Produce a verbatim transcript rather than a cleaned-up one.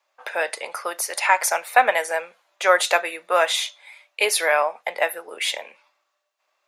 output includes attacks on feminism, George W. Bush, Israel, and evolution.